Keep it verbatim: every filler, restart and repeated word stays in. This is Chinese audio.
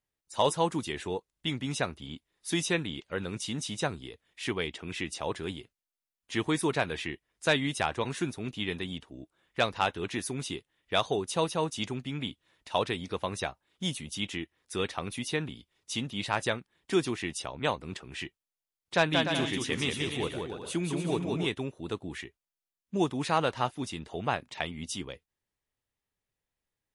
曹操注解说：并兵向敌，虽千里而能擒其将也，是谓成事巧者也。指挥作战的事，在于假装顺从敌人的意图，让他得志松懈，然后悄悄集中兵力，朝着一个方向一举击之，则长驱千里，擒敌杀将，这就是巧妙能成事。战例就是前面学过的匈奴默毒灭东胡的故事。默毒杀了他父亲头曼单于继位。